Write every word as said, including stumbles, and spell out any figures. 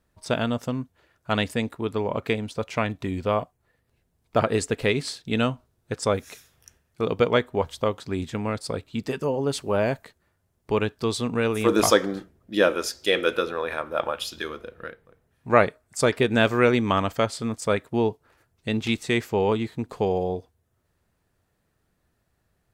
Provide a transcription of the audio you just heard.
to anything. And I think with a lot of games that try and do that, that is the case, you know? It's like a little bit like Watch Dogs Legion, where it's like, you did all this work, but it doesn't really... For impact. this, like, yeah, this game that doesn't really have that much to do with it, right? Like, right. It's like it never really manifests, and it's like, well, in G T A four, you can call